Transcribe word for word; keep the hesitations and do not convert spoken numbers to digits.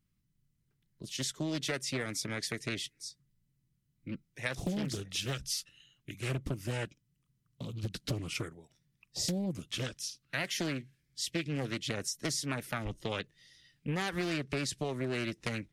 Let's just cool the jets here on some expectations. Have cool the jets. We got to put that on the, on the shirt, Will. Cool the jets. Actually, speaking of the Jets, this is my final thought. Not really a baseball-related thing,